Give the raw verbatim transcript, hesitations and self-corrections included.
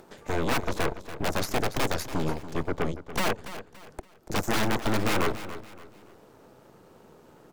えー、ようこそ目指しているプレザシティをっていうことを言って、雑談のためにある